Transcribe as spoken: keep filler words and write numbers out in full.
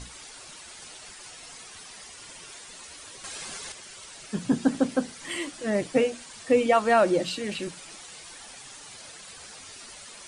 对，可以可以，要不要也试试？